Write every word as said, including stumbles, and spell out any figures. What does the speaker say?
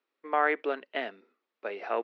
Mari Blunt M by Help